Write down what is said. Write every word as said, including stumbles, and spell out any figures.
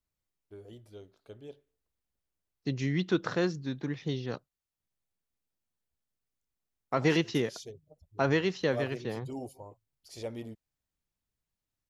Le Eid al-Kabir. C'est du huit au treize de Dhul Hijjah. À Ah, je sais vérifier. pas, je savais pas trop. À vérifier, à Ouais, à vérifier, vérifier hein. de ouf, hein. Parce que j'ai jamais lu.